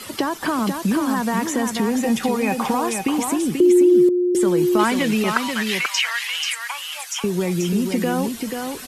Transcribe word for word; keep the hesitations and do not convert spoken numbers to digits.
dot com. You have access to inventory across B C. Easily find a vehicle where you need to go.